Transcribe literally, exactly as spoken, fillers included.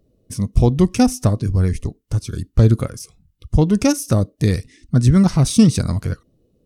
そのポッドキャスターと呼ばれる人たちがいっぱいいるからですよ。ポッドキャスターって、まあ、自分が発信者なわけだから。